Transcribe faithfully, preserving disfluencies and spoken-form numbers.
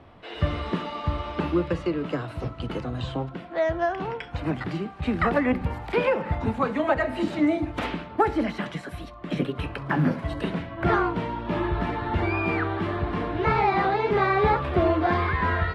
Où est passé le carafon qui était dans ma chambre? Mais maman... Tu vas le dire? Tu vas le dire? Mais voyons, Madame Fichini. Moi, j'ai la charge de Sophie. Et je l'éduque à mon idée. Quand